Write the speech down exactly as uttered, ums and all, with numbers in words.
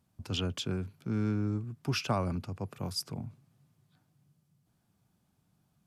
te rzeczy. Yy, puszczałem to po prostu.